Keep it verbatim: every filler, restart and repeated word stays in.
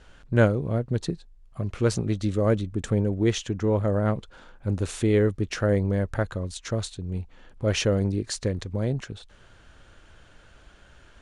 No, I admitted, unpleasantly divided between a wish to draw her out and the fear of betraying Mayor Packard's trust in me by showing the extent of my interest.